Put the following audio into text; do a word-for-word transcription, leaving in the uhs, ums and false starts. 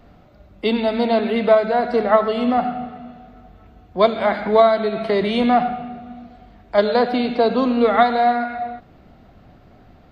إن من العبادات العظيمة والأحوال الكريمة التي تدل على